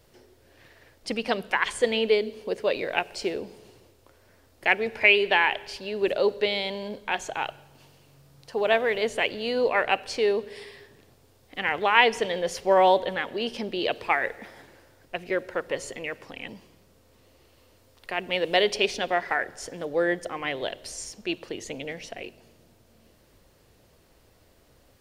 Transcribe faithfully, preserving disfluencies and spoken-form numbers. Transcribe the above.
to become fascinated with what you're up to. God, we pray that you would open us up to whatever it is that you are up to in our lives and in this world, and that we can be a part of your purpose and your plan. God, may the meditation of our hearts and the words on my lips be pleasing in your sight.